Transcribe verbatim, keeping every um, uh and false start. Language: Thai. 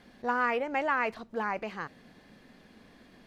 ไลน์ได้ไหมไลน์ท็อปไลน์ไปหา